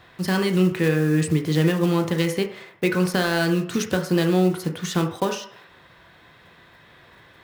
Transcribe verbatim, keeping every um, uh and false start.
concernée, donc euh, je m'étais jamais vraiment intéressée. Mais quand ça nous touche personnellement ou que ça touche un proche,